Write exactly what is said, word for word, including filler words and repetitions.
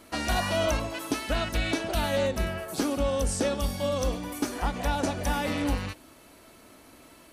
Acabou pra mim e pra ele, jurou seu amor, a casa caiu.